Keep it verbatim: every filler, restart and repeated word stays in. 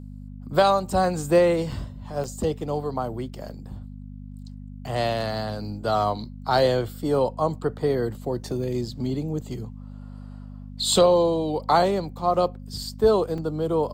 Valentine's Day has taken over my weekend, and um, I feel unprepared for today's meeting with you. So I am caught up still in the middle